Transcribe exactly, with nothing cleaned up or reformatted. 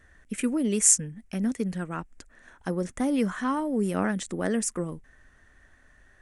If you will listen and not interrupt, I will tell you how we orange dwellers grow.